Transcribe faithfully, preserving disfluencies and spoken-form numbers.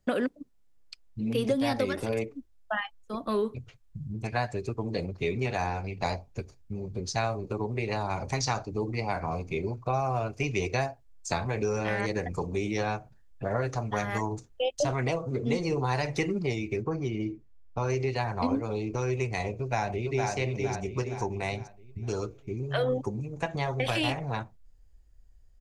nội luôn Ừ, thì thực đương nhiên ra là tôi thì vẫn sẽ tôi vài số. Ừ. thật ra tụi tôi cũng định kiểu như là hiện tại thực tuần sau thì tôi cũng đi ra, tháng sau thì tôi cũng đi Hà Nội kiểu có tí việc á, sẵn rồi đưa À. gia đình cùng đi uh, rồi tham quan À. luôn. Xong rồi nếu Ừ. nếu như mà tháng chín thì kiểu có gì tôi đi ra Hà Ừ. Nội rồi tôi liên hệ với bà để đi xem đi duyệt binh cùng này cũng được, kiểu Ừ. cũng cách nhau cũng vài Thế tháng mà.